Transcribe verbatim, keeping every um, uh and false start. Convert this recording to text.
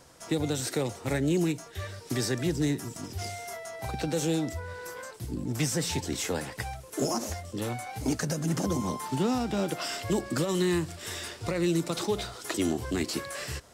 я бы даже сказал, ранимый, безобидный, какой-то даже беззащитный человек. Он? Да. Никогда бы не подумал. Да, да, да. Ну, главное, правильный подход к нему найти.